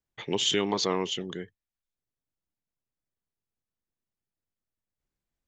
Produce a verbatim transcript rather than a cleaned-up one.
نص يوم مثلا، نص يوم جاي.